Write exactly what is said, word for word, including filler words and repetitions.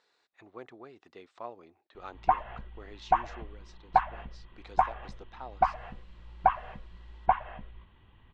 and went away the day following to Antioch, where his usual residence was, because that was the palace